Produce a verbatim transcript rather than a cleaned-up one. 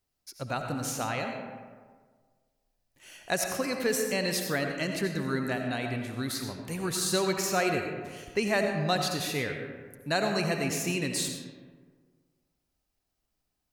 About the Messiah? As Cleopas and his friend entered the room that night in Jerusalem, they were so excited. They had much to share. Not only had they seen and